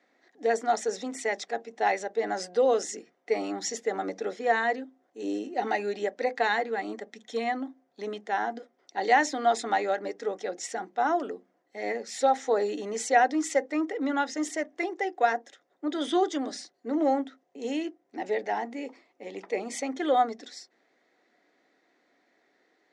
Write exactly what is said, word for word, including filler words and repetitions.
Das nossas vinte e sete capitais, apenas doze têm um sistema metroviário e a maioria precário, ainda pequeno, limitado. Aliás, o nosso maior metrô, que é o de São Paulo, é, só foi iniciado em setenta, mil novecentos e setenta e quatro, um dos últimos no mundo. E, na verdade, ele tem cem quilômetros.